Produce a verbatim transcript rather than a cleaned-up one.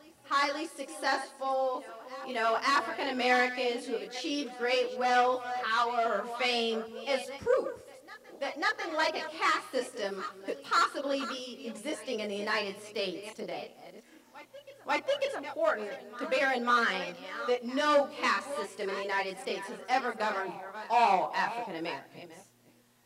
highly successful, you know, African Americans who have achieved great wealth, power, or fame as proof that nothing like a caste system could possibly be existing in the United States today. Well, I think it's important to bear in mind that no caste system in the United States has ever governed all African Americans.